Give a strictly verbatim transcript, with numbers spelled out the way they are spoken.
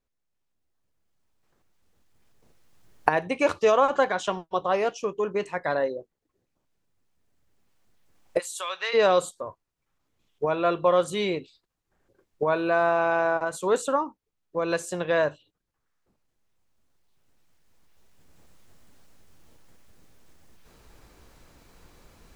هديك اختياراتك عشان ما تعيطش وتقول بيضحك عليا. السعودية يا اسطى، ولا البرازيل، ولا سويسرا، ولا السنغال؟